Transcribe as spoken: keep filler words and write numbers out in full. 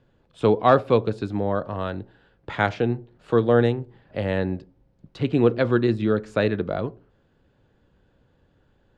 So our focus is more on passion for learning and taking whatever it is you're excited about